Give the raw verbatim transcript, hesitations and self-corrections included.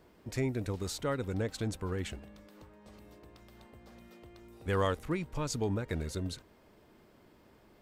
maintained until the start of the next inspiration. There are three possible mechanisms